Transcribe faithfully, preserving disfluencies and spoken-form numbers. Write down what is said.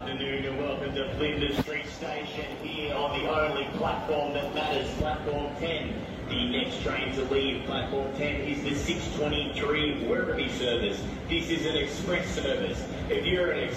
Afternoon and welcome to Flinders Street Station here on the only platform that matters, platform ten. The next train to leave platform ten is the six twenty-three Werribee service. This is an express service. If you're an